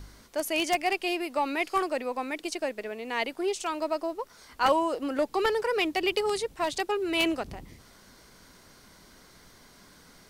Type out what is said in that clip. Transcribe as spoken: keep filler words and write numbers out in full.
तो सही जगह कहीं भी गवर्नमेंट कौन कर गवर्नमेंट किसी करें नारी को ही स्ट्रंग होगा हम आउ लोक मान मेंटालिटी हूँ फास्ट ऑफ ऑल मेन कथा